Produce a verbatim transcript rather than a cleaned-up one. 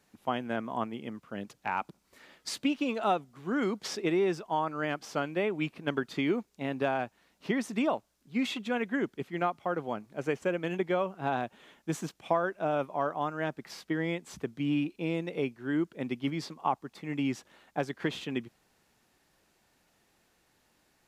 Find them on the Imprint app. Speaking of groups, it is On-Ramp Sunday, week number two, and uh, here's the deal. You should join a group if you're not part of one. As I said a minute ago, uh, this is part of our On-Ramp experience to be in a group and to give you some opportunities as a Christian to be